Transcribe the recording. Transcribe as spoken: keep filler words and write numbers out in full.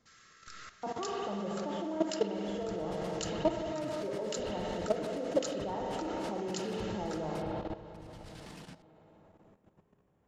Apart from the specialized dementia ward, the hospital will also have a dedicated pediatric palliative care ward.